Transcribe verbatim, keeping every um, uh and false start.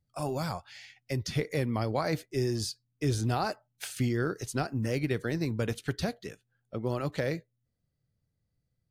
oh, wow. And, t- and my wife is, is not fear. It's not negative or anything, but it's protective. I'm going, okay,